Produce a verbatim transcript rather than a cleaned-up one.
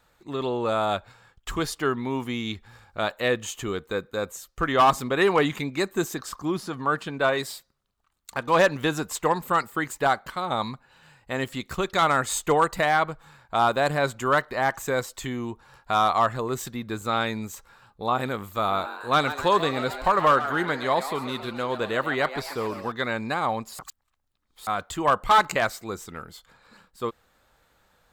little uh, Twister movie uh, edge to it that that's pretty awesome. But anyway, you can get this exclusive merchandise. Uh, go ahead and visit stormfront freaks dot com, and if you click on our store tab, uh, that has direct access to uh, our Helicity Designs line of uh, line of clothing. And as part of our agreement, you also need to know that every episode we're going to announce uh, to our podcast listeners. So